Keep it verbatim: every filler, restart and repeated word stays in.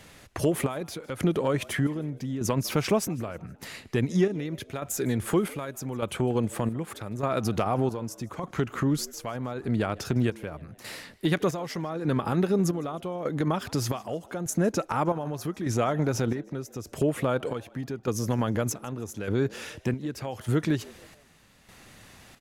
ProFlight öffnet euch Türen, die sonst verschlossen bleiben. Denn ihr nehmt Platz in den Full-Flight-Simulatoren von Lufthansa, also da, wo sonst die Cockpit-Crews zweimal im Jahr trainiert werden. Ich habe das auch schon mal in einem anderen Simulator gemacht, das war auch ganz nett, aber man muss wirklich sagen, das Erlebnis, das ProFlight euch bietet, das ist nochmal ein ganz anderes Level, denn ihr taucht wirklich